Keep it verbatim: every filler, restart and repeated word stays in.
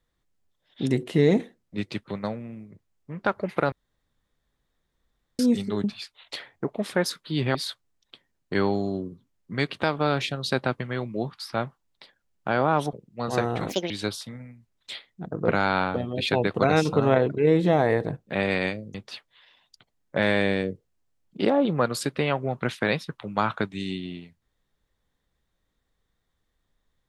De quê? De tipo, não, não tá comprando Sim, sim. inúteis. Eu confesso que realmente eu meio que tava achando o setup meio morto, sabe? Aí eu, ah, vou umas Uma... actions assim Vai pra vai deixar de comprando, quando decoração. vai ver, já era. É, gente. É, e aí, mano, você tem alguma preferência por marca de